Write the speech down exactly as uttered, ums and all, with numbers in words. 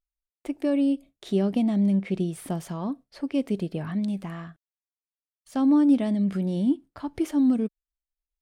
특별히 기억에 남는 글이 있어서 소개드리려 합니다. 서먼이라는 분이 커피 선물을